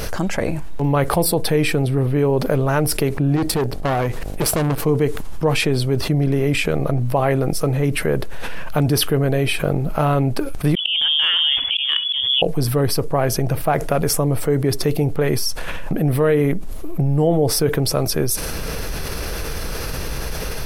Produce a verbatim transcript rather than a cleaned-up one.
country. My consultations revealed a landscape littered by Islamophobic brushes with humiliation and violence and hatred and discrimination. And the what was very surprising, the fact that Islamophobia is taking place in very normal circumstances.